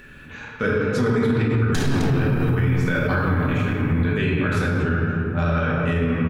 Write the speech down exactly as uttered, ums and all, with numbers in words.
But some of the things we take for granted, the ways that argumentation and debate are centered uh, in